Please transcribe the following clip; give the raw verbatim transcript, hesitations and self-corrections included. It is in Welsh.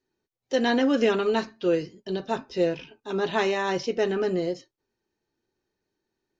Dyna newyddion ofnadwy yn y papur a mae rhai a aeth i ben y mynydd.